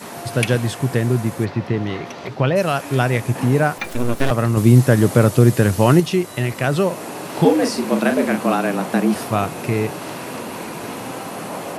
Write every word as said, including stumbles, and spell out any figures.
sta già discutendo di questi temi. E qual era l'aria che tira? Secondo te l'avranno vinta gli operatori telefonici? E nel caso, come si potrebbe calcolare la tariffa che